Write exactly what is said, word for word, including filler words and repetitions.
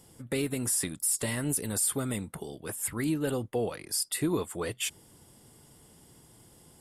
bathing suit stands in a swimming pool with three little boys, two of which